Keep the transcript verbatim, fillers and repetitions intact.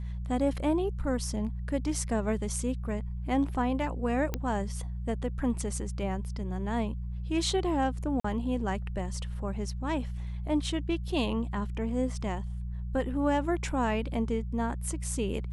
that if any person could discover the secret and find out where it was that the princesses danced in the night, he should have the one he liked best for his wife, and should be king after his death. But whoever tried and did not succeed